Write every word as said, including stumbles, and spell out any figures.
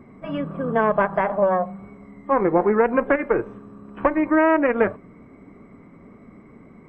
What do you two know about that hall? Only what we read in the papers. Twenty grand they left.